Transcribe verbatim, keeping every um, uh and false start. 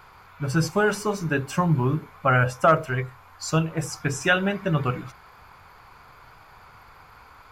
Los esfuerzos de Trumbull para Star Trek son especialmente notorios.